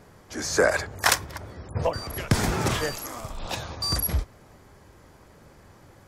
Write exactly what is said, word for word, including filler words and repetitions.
Just sad. Fuck, I've got shit.